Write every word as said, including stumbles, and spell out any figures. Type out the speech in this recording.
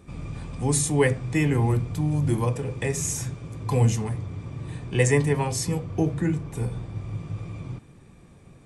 Vous souhaitez le retour de votre ex-conjoint. Les interventions occultes.